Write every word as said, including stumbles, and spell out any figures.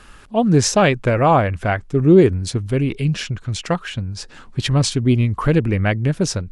On this site there are, in fact, the ruins of very ancient constructions, which must have been incredibly magnificent.